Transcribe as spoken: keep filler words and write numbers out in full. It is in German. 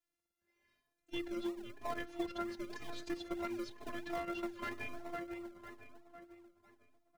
Die Person liegt neue Vorstandsmitglied des Verbandes Proletarischer Freidenker.